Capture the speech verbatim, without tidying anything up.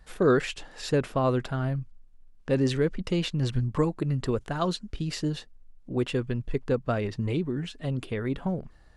First, said Father Time, that his reputation has been broken into a thousand pieces, which have been picked up by his neighbors and carried home.